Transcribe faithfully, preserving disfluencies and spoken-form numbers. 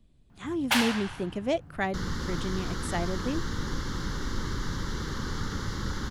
Now you've made me think of it, cried Virginia excitedly.